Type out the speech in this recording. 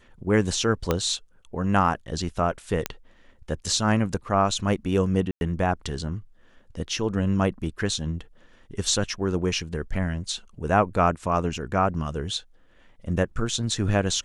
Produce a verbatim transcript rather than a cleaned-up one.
wear the surplice, or not, as he thought fit, that the sign of the cross might be omitted in baptism, that children might be christened, if such were the wish of their parents, without godfathers or godmothers, and that persons who had a